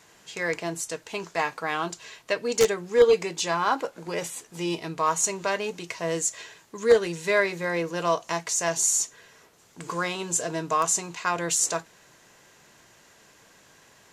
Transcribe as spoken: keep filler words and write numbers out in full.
here against a pink background, that we did a really good job with the embossing buddy, because really very, very little excess grains of embossing powder stuck.